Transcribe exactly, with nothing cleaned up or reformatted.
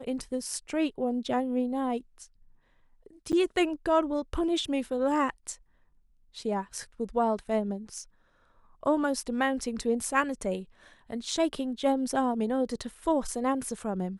into the street one January night. Do you think God will punish me for that?" she asked with wild vehemence, almost amounting to insanity, and shaking Jem's arm in order to force an answer from him.